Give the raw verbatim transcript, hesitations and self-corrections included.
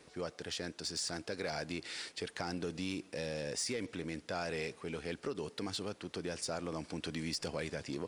più a trecentosessanta gradi, cercando di eh, sia implementare quello che è il prodotto, ma soprattutto di alzarlo da un punto di vista qualitativo.